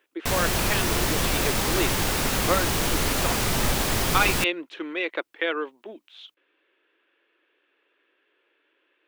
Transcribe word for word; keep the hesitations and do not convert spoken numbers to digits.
before a candle which he has lit burns to stop. I am to make a pair of boots.